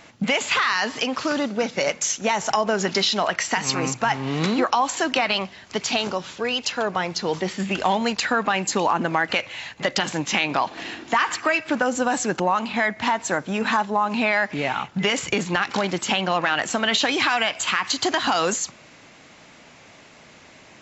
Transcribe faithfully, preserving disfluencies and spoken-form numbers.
This has included with it, yes, all those additional accessories, mm-hmm. but you're also getting the tangle-free turbine tool. This is the only turbine tool on the market that doesn't tangle. That's great for those of us with long-haired pets, or if you have long hair. Yeah. This is not going to tangle around it. So I'm going to show you how to attach it to the hose.